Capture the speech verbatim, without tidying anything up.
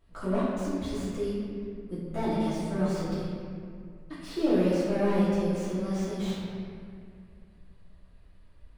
correct simplicity with delicate ferocity, a curious variety of civilization.